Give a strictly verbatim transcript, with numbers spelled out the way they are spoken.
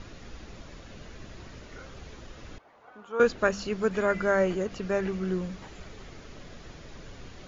джой спасибо дорогая я тебя люблю